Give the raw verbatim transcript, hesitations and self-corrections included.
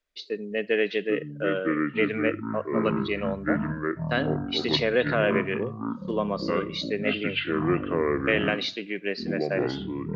işte ne derecede e, verim ve alabileceğini ondan. Sen işte çevre karar veriyor. Sulaması, işte ne bileyim verilen işte gübresi vesairesi.